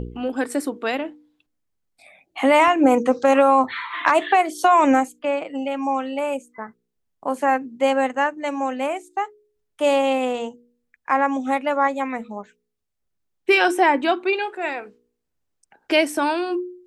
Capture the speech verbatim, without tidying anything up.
mujer se supere. Realmente, pero hay personas que le molesta, o sea, de verdad le molesta que a la mujer le vaya mejor. Sí, o sea, yo opino que, que son